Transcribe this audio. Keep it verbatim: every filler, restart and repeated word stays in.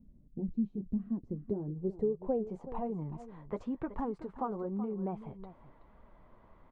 What he should perhaps have done was to acquaint his opponents that he proposed to follow a new method.